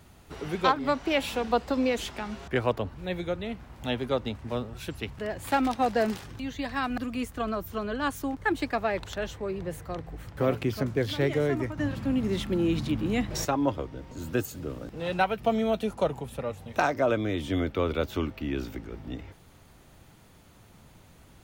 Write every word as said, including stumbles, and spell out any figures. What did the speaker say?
Wygodniej. Albo pieszo, bo tu mieszkam. Piechotą. Najwygodniej? Najwygodniej, bo szybciej. Samochodem. Już jechałam na drugiej stronie, od strony lasu. Tam się kawałek przeszło i bez korków. Korki są pierwszego. No nie, samochodem zresztą nigdyśmy nie jeździli, nie? Samochodem, zdecydowanie. Nawet pomimo tych korków corocznych. Tak, ale my jeździmy tu od Raculki i jest wygodniej.